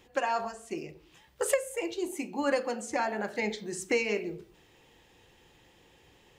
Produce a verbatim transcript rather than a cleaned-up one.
para você. Você se sente insegura quando se olha na frente do espelho?